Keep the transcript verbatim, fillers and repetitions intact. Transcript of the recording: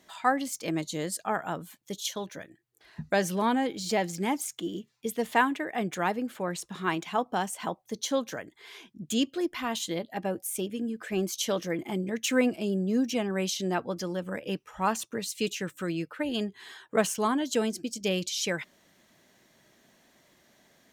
hardest images are of the children. Ruslana Zhevnevsky is the founder and driving force behind Help Us Help the Children, deeply passionate about saving Ukraine's children and nurturing a new generation that will deliver a prosperous future for Ukraine. Ruslana joins me today to share